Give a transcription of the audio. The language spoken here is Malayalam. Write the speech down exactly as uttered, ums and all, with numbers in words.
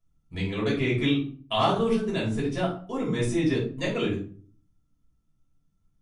നിങ്ങളുടെ കേക്കിൽ ആഘോഷത്തിനനുസരിച്ച ഒരു മെസ്സേജ് ഞങ്ങൾ ഇടും.